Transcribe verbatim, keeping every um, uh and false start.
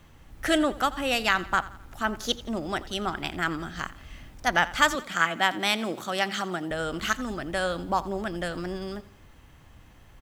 คือหนูก็พยายามปรับความคิดหนูเหมือนที่หมอแนะนำอะค่ะแต่แบบถ้าสุดท้ายแบบแม่หนูเขายังทำเหมือนเดิมทักหนูเหมือนเดิมบอกหนูเหมือนเดิมมัน